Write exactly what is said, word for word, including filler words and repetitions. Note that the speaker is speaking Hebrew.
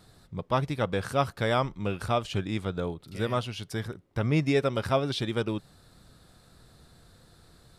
בפרקטיקה בהכרח קיים מרחב של אי-ודאות. זה משהו שצריך, תמיד יהיה את המרחב הזה של אי-ודאות.